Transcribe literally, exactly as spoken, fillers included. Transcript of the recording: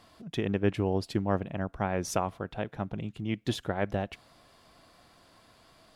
to individuals to more of an enterprise software type company. Can you describe that?